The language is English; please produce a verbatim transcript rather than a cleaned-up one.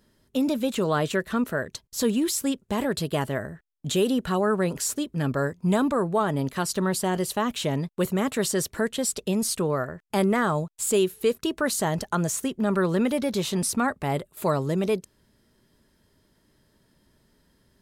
Individualize your comfort so you sleep better together. J D Power ranks Sleep Number number one in customer satisfaction with mattresses purchased in-store. And now, save fifty percent on the Sleep Number Limited Edition Smart Bed for a limited